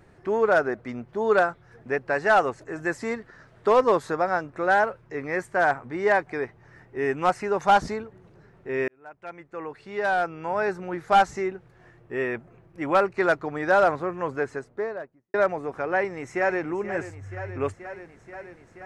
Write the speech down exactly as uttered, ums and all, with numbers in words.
de pintura, detallados, es decir, todos se van a anclar en esta vía que eh, no ha sido fácil, eh, la tramitología no es muy fácil, eh, igual que la comunidad a nosotros nos desespera, quisiéramos ojalá iniciar el lunes los...